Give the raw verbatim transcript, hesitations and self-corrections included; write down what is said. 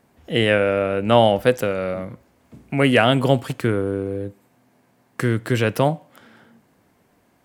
Et euh, non, en fait, euh, moi, il y a un Grand Prix que, que, que j'attends.